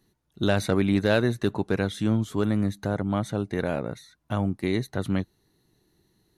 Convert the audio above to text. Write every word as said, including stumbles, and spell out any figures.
Las habilidades de cooperación suelen estar más alteradas, aunque estas mejoran.